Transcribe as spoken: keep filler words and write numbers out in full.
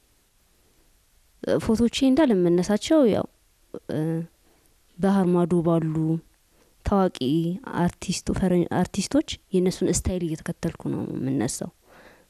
ፎቶቼ እንዳለ መነሳቸው ያው ባህር ማዶ ባሉ ታዋቂ አርቲስቱ ፈረን አርቲስቶች የነሱን ስታይል እየተከተልኩ ነው መነሳው